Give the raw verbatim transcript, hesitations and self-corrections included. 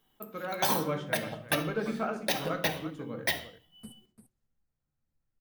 بطريقه غير مباشره يعني، فالبيضه دي فاسد بطريقه كتير صغير.